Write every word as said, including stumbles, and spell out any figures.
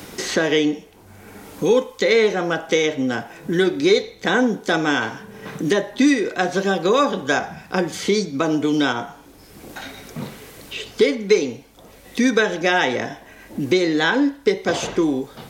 Sarem, o terra materna, lughet tanta mà, da tu as ragorda al fill bandonà. Stet ben, tu bargaia, bell'alpe pastur,